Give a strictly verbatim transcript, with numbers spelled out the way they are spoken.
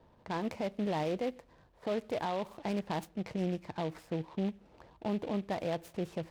Krankheiten leidet, sollte auch eine Fastenklinik aufsuchen und unter ärztlicher